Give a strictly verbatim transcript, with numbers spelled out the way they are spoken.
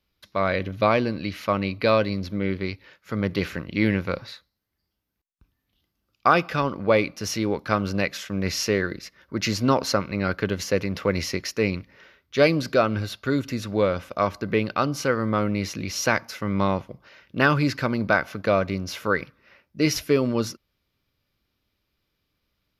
inspired, violently funny Guardians movie from a different universe. I can't wait to see what comes next from this series, which is not something I could have said in twenty sixteen. James Gunn has proved his worth after being unceremoniously sacked from Marvel. Now he's coming back for Guardians three. This film was